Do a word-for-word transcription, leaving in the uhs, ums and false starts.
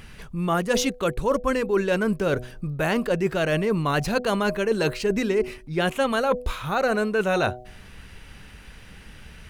माझ्याशी कठोरपणे बोलल्यानंतर बँक अधिकाऱ्याने माझ्या कामाकडे लक्ष दिले याचा मला फार आनंद झाला.